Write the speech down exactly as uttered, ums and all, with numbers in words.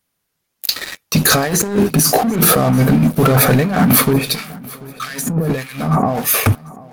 Die kreisel- bis kugelförmigen oder verlängerten Früchte reißen der Länge nach auf.